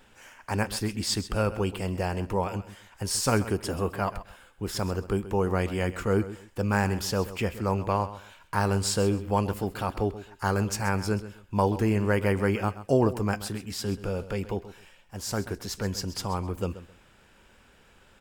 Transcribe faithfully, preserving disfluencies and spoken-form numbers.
An absolutely superb weekend down in Brighton, and so good to hook up with some of the Bootboy Radio crew, the man himself, Jeff Longbar, Alan Sue, wonderful couple, Alan Townsend, Mouldy and Reggae Rita, all of them absolutely superb people, and so good to spend some time with them.